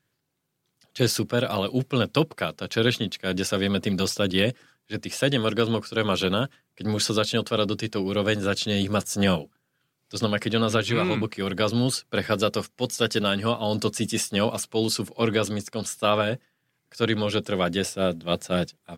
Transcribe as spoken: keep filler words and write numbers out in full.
Čo je super, ale úplne topka, tá čerešnička, kde sa vieme tým dostať je, že tých sedem orgazmov, ktoré má žena, keď muž sa začne otvárať do tejto úroveň, začne ich mať s ňou. To znamená, keď ona zažíva mm. hlboký orgazmus, prechádza to v podstate na ňo a on to cíti s ňou a spolu sú v orgazmickom stave, ktorý môže trvať desať, dvadsať a